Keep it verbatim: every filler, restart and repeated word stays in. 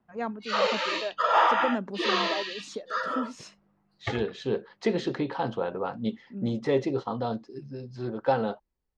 要么就是他觉得这根本不是应该人写的东西。是是，这个是可以看出来的吧？你你在这个行当这这个干了